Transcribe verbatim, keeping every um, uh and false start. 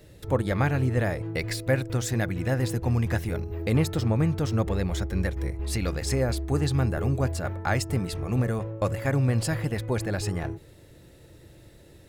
Por llamar a Liderae, expertos en habilidades de comunicación. En estos momentos no podemos atenderte. Si lo deseas, puedes mandar un WhatsApp a este mismo número o dejar un mensaje después de la señal.